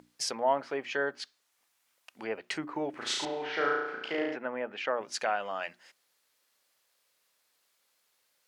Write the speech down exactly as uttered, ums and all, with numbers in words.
some long sleeve shirts. We have a Too Cool for School shirt for kids, and then we have the Charlotte Skyline.